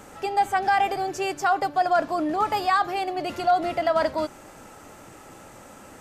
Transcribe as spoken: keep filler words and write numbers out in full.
కింద సంగారెడ్డి నుంచి చౌటుప్పల్ వరకు నూట యాభై ఎనిమిది కిలోమీటర్ల వరకు